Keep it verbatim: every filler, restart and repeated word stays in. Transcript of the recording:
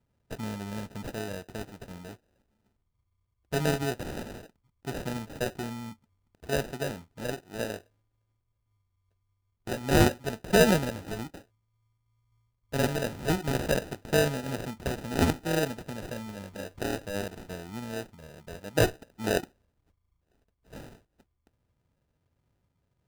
Minuten säger trettio sekunder. Sen är det sen tretton sekunder. The permanent loop. The loop necessitates permanent permanent